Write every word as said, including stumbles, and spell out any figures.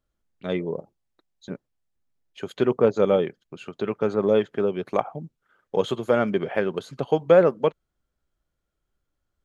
ايوه، شفت له كذا لايف، شفت له كذا لايف كده بيطلعهم. هو صوته فعلا بيبقى حلو، بس انت خد بالك برضه.